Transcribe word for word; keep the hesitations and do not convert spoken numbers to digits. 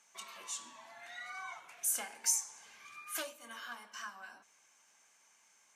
Education. Sex. Faith in a higher power.